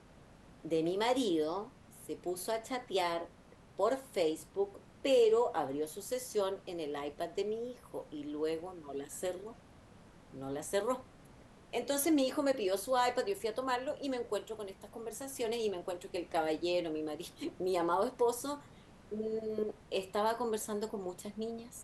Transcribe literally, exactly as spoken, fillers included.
de mi marido se puso a chatear por Facebook, pero abrió su sesión en el iPad de mi hijo y luego no la cerró, no la cerró. Entonces mi hijo me pidió su iPad, yo fui a tomarlo y me encuentro con estas conversaciones y me encuentro que el caballero, mi marido, mi amado esposo, mm, estaba conversando con muchas niñas